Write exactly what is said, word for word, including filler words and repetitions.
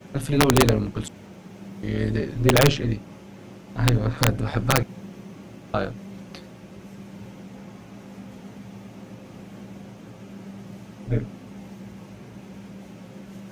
ألف ليلة وليلة لأم كلثوم. دي, دي العشق دي. أيوة كنت بحبها جدا. أيوة.